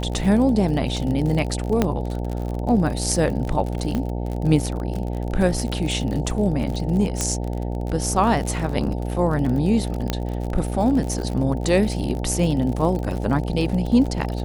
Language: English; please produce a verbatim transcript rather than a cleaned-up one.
eternal damnation in the next world, almost certain poverty, misery, persecution and torment in this, besides having, for an amusement, performances more dirty, obscene and vulgar than I can even hint at.